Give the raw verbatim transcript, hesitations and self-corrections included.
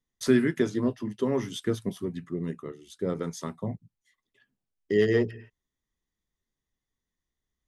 s'est vu quasiment tout le temps jusqu'à ce qu'on soit diplômé, quoi, jusqu'à vingt-cinq ans et